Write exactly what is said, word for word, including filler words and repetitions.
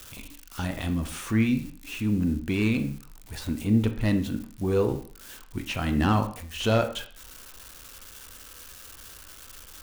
I am a free human being with an independent will, which I now exert